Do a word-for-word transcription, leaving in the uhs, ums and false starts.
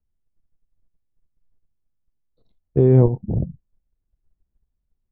ايه هو؟